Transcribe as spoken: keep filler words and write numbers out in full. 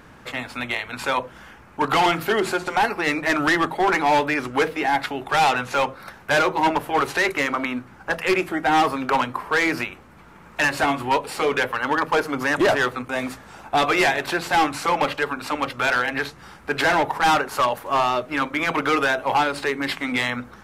chance in the game. And so we're going through systematically and, and re-recording all of these with the actual crowd. And so that Oklahoma-Florida State game, I mean, that's eighty-three thousand going crazy. And it sounds so different. And we're going to play some examples yeah. here of some things. Uh, but yeah, it just sounds so much different, so much better. And just the general crowd itself, uh, you know, being able to go to that Ohio State-Michigan game